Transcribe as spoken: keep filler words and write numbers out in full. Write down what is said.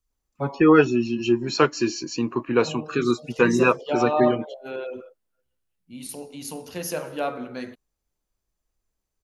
Ok, ouais, j'ai j'ai- j'ai vu ça, que c'est c'est- c'est une population Donc, très ils sont très hospitalière, très serviables, accueillante. euh, ils sont, ils sont très serviables, mec.